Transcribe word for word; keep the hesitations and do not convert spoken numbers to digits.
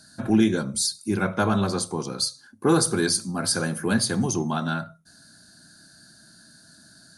polígams i raptaven les esposes, però després, mercè la influència musulmana,